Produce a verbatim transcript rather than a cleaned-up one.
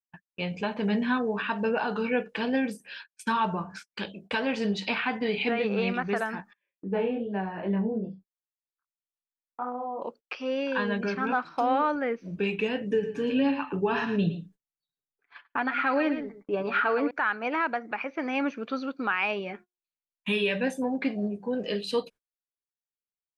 يعني طلعت منها وحابة بقى أجرّب colors صعبة ك colors مش أي حد بيحب زي إنه إيه مثلًا؟ يلبسها، زي ال الليموني. آه أوكي، أنا مش أنا جرّبته خالص. بجد طلع وهمي. أنا حاولت، يعني حاولت أعملها بس باحس إن هي مش بتضبط معايا. هي بس ممكن يكون الصوت